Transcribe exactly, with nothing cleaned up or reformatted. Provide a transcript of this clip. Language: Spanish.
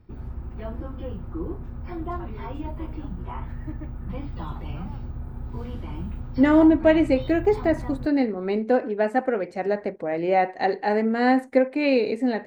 영동교 입구 상담 아이 아파트입니다. This stop is Uribank. No, me parece, creo que estás justo en el momento y vas a aprovechar la temporalidad. Al- además, creo que es en la